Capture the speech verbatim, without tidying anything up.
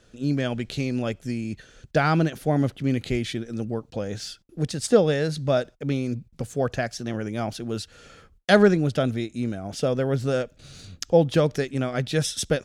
email became like the dominant form of communication in the workplace, which it still is. But I mean, before text and everything else, it was everything was done via email. So there was the old joke that, you know, I just spent